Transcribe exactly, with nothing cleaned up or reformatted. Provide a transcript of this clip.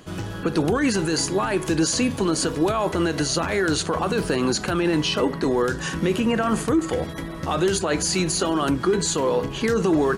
But the worries of this life, the deceitfulness of wealth, and the desires for other things come in and choke the word, making it unfruitful. Others, like seed sown on good soil, hear the word